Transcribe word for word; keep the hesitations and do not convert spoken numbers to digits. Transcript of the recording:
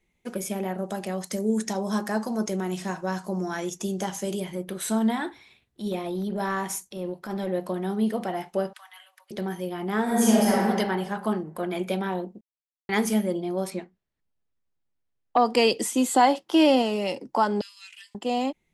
Lo que sea la ropa que a vos te gusta. Vos acá, ¿cómo te manejás? Vas como a distintas ferias de tu zona y ahí vas eh, buscando lo económico para después ponerle un poquito más de ganancia. O sea, ¿cómo te manejás con, con el tema de ganancias del negocio? Ok, sí sabes que cuando arranqué